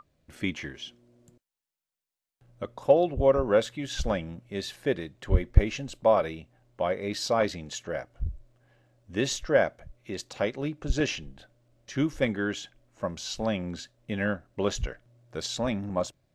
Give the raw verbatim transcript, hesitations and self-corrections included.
Features. A cold water rescue sling is fitted to a patient's body by a sizing strap. This strap is tightly positioned two fingers from sling's inner blister. The sling must